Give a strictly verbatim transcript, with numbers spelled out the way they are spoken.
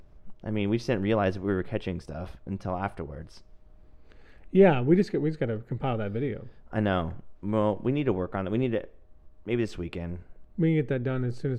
I mean, we just didn't realize that we were catching stuff until afterwards. Yeah, we just, we just got to compile that video. I know. Well, we need to work on it. We need to, maybe this weekend. We can get that done as soon as